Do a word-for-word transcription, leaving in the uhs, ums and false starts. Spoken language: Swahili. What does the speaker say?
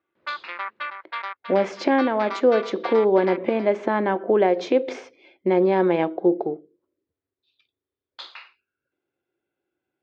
Wasichana wa chuo kikuu wanapenda sana kula chips na nyama ya kuku.